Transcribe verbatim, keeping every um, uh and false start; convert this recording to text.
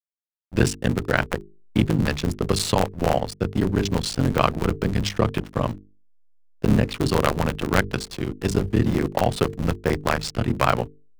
This infographic even mentions the basalt walls that the original synagogue would have been constructed from. The next result I want to direct us to is a video also from the Faith Life Study Bible